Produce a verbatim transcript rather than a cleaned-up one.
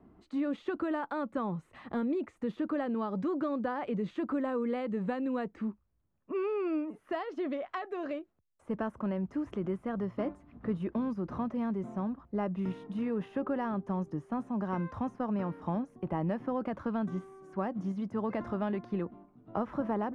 Studio Chocolat Intense, un mix de chocolat noir d'Ouganda et de chocolat au lait de Vanuatu. Mmh, ça, je vais adorer. C'est parce qu'on aime tous les desserts de fête que du onze au trente et un décembre, la bûche Duo Chocolat Intense de cinq cents grammes transformée en France est à neuf euros quatre-vingt-dix, soit dix-huit euros quatre-vingts le kilo. Offre valable